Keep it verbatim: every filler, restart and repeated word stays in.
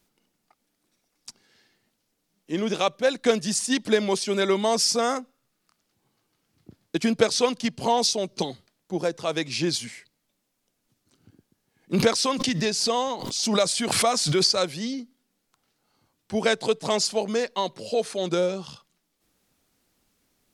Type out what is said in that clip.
Il nous rappelle qu'un disciple émotionnellement sain est une personne qui prend son temps pour être avec Jésus. Une personne qui descend sous la surface de sa vie pour être transformée en profondeur